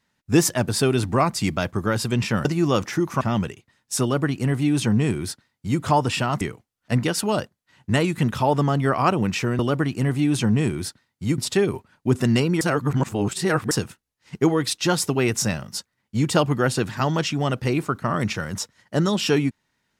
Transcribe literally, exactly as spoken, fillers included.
This episode is brought to you by Progressive Insurance. Whether you love true crime, comedy, celebrity interviews, or news, you call the shots. And guess what? Now you can call them on your auto insurance. Celebrity interviews or news, you can too, with the Name Your Progressive. It works just the way it sounds. You tell Progressive how much you want to pay for car insurance, and they'll show you.